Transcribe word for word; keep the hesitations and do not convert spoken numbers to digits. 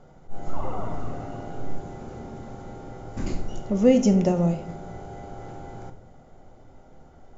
выйдем давай